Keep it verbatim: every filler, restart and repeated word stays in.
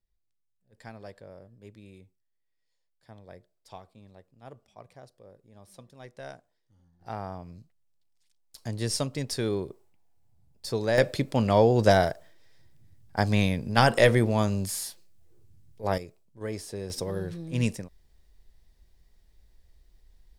kind of like a maybe kind of like talking, like not a podcast, but, you know, something like that. Mm-hmm. Um, and just something to to let people know that, I mean, not everyone's like racist or mm-hmm. anything.